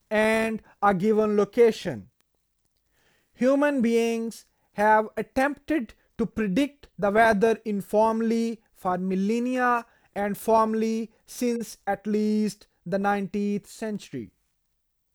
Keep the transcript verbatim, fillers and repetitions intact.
and a given location. Human beings have attempted to predict the weather informally for millennia and formally since at least the nineteenth century.